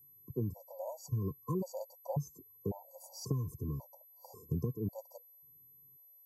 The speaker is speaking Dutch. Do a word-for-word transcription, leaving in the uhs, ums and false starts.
Een ontwikkelaars halen alles uit de kast om je verslaafd te maken. En dat ontdekte